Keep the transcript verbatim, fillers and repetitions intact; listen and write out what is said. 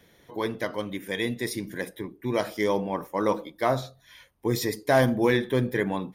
Cuenta con diferentes infraestructuras geomorfológicas, pues está envuelto entre montañas.